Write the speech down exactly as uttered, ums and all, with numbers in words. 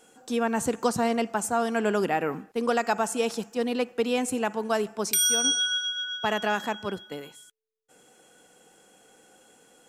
que iban a hacer cosas en el pasado y no lo lograron. Tengo la capacidad de gestión y la experiencia y la pongo a disposición para trabajar por ustedes.